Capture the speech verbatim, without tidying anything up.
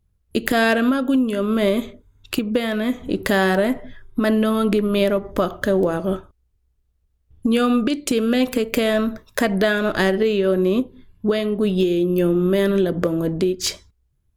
i kare ma gunyumme ki bene i kare ma nongo gimito poke woko. Nyom bitimme keken ka dano aryo ni weng guyeo nyom meno labongo dic.